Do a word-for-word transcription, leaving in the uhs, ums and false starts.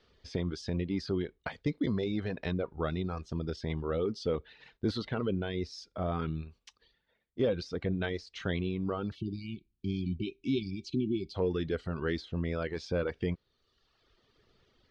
same vicinity. So we, I think we may even end up running on some of the same roads. So this was kind of a nice, um, yeah, just like a nice training run for me. Um, but yeah, it's going to be a totally different race for me. Like I said, I think